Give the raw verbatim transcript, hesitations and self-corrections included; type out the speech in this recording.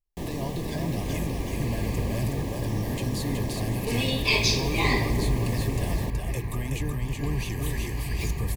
They all depend on you. You know the weather, emergency, and sign up. At Granger, we're here for you.